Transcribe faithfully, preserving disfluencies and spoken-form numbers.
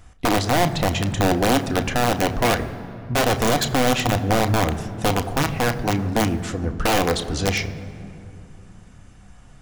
It was their intention to await the return of their party, but at the expiration of one month, they were quite happily relieved from their perilous position.